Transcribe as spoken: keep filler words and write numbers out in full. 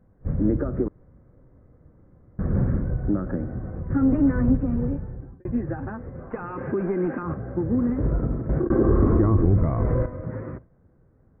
निकाह के ना कहेंगे। हम भी ना ही कहेंगे। बेटी ज़हरा, क्या आपको ये निकाह कबूल है? क्या होगा?